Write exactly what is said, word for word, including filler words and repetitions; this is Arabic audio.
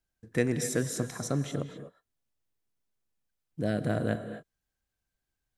التاني لسه لسه متحسمش بقى. ده ده ده